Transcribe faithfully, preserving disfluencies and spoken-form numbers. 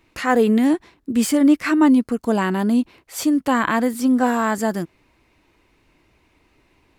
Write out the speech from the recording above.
थारैनो बिसोरनि खामानिफोरखौ लानानै सिन्था आरो जिंगा जादों।